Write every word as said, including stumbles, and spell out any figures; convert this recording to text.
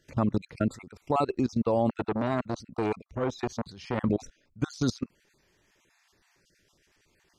come to the country. The flood isn't on, the demand isn't there, the process is a shambles. This isn't